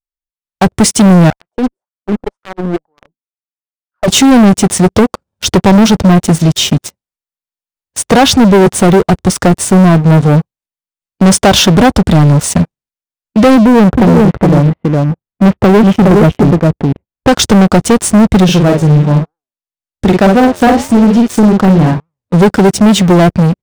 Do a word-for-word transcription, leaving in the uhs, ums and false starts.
Отпусти меня, отец, он поставил Егора. Хочу я найти цветок, что поможет мать излечить. Страшно было царю отпускать сына одного, но старший брат упрямился. Да и был он силен, силен, настоящий богатырь, так что мог отец не переживать за него. Приказал царь снарядить сыну коня, выковать меч булатный,